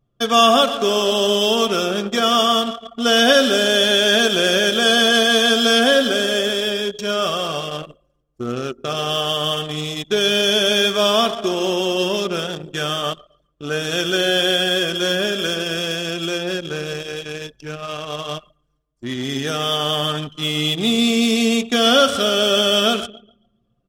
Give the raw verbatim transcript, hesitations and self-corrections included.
Vat gorengan le le le le le le can Tani de vat gorengan le le le le le le can Tiyan kini kahar